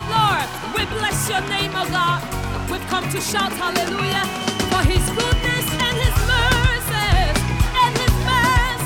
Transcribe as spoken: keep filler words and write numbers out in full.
Lord, we bless your name, oh God. We've come to shout hallelujah for his goodness and his mercy.